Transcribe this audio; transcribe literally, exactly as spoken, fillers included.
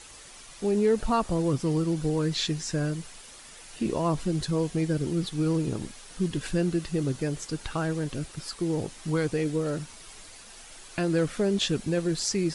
"When your papa was a little boy," she said, "he often told me that it was William who defended him against a tyrant at the school where they were, and their friendship never ceased